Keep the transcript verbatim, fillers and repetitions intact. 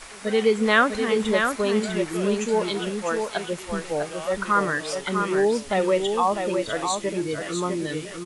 But it is now time to explain to you the mutual intercourse of this people with their commerce and the rules by which all things are distributed among them.